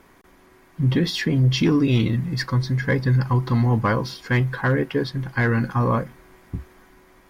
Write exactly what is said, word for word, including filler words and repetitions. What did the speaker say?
Industry in Jilin is concentrated on automobiles, train carriages and iron alloy.